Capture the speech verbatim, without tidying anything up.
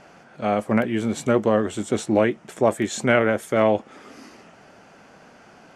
uh, if we're not using the snowblower, because it's just light, fluffy snow that fell